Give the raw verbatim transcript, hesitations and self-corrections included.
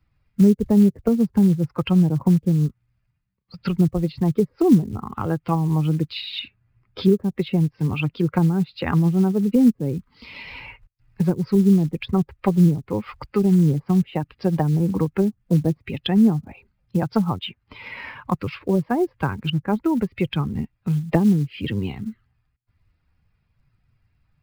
No i pytanie, kto zostanie zaskoczony rachunkiem, to trudno powiedzieć na jakie sumy, no ale to może być kilka tysięcy, może kilkanaście, a może nawet więcej za usługi medyczne od podmiotów, które nie są w siatce danej grupy ubezpieczeniowej. I o co chodzi? Otóż w U S A jest tak, że każdy ubezpieczony w danej firmie